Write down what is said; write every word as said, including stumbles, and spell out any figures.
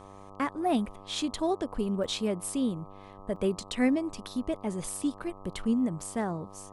At length, she told the queen what she had seen, but they determined to keep it as a secret between themselves.